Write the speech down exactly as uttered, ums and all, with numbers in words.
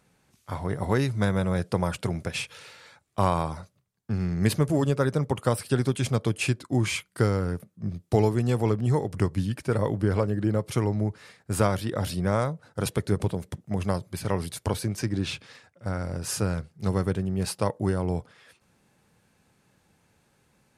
Ahoj, ahoj, mé jméno je Tomáš Trumpeš. A my jsme původně tady ten podcast chtěli totiž natočit už k polovině volebního období, která uběhla někdy na přelomu září a října, respektive potom, možná by se dalo říct v prosinci, když se nové vedení města ujalo